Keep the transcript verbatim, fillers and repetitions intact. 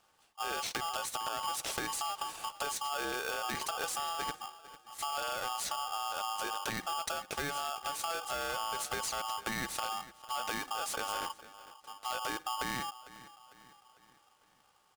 Stimmt das Tagesgesetz, das wir nicht essen, falls die Dampfdrehen anfallen, es wird halt liefern, an den Essen, an den